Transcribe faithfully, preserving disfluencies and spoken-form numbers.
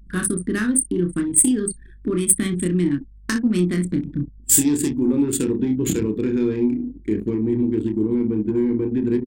casos graves y los fallecidos por esta enfermedad, argumenta el experto. Sigue circulando el serotipo cero tres de dengue, que fue el mismo que circuló en el veintidós y en el veintitrés,